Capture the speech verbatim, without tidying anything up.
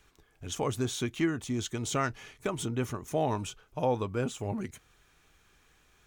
As far as this security is concerned, it comes in different forms. All the best form